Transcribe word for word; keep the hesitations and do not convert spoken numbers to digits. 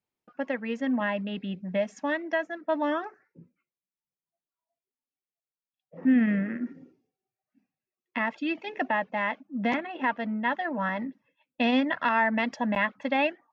with a reason why maybe this one doesn't belong? Hmm. After you think about that, then I have another one in our mental math today